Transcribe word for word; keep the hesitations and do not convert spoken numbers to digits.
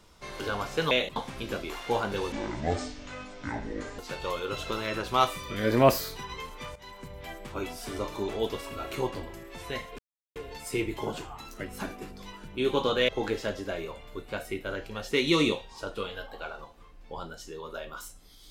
お邪魔してのインタビュー後半でございます。社長よろしくお願いいたします。お願いします。はい、スザクオートスが京都のですね整備工場をされているということで、はい、後継者時代をお聞かせいただきまして、いよいよ社長になってからのお話でございます。